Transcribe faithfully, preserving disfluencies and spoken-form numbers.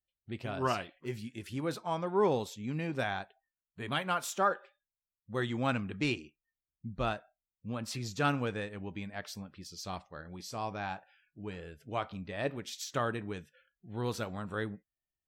Because right. if you, if he was on the rules, you knew that they might not start where you want him to be, but once he's done with it, it will be an excellent piece of software. And we saw that with Walking Dead, which started with rules that weren't very